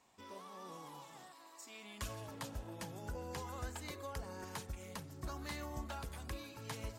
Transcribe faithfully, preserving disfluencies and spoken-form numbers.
Oh, siri no ziko lake, no me unga pangie